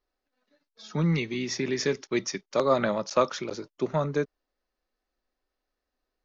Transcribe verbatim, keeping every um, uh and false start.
Sunniviisiliselt võtsid taganevad sakslased tuhanded